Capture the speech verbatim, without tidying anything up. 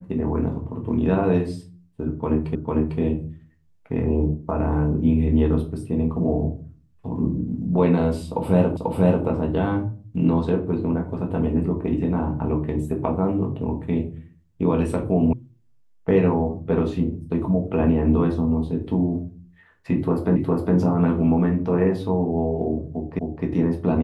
tiene buenas oportunidades. Se supone que, pone que, que para ingenieros pues tienen como um, buenas ofertas, ofertas allá. No sé, pues una cosa también es lo que dicen a, a lo que esté pasando. Tengo que igual estar como muy, pero, pero sí, estoy como planeando eso. No sé tú si tú has, pen- tú has pensado en algún momento eso o, o qué, o qué tienes planeado.